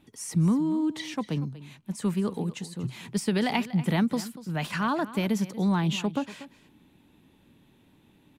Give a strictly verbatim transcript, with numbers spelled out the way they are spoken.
Smooth shopping, met zoveel ootjes. Zo. Dus we willen echt drempels weghalen tijdens het online shoppen.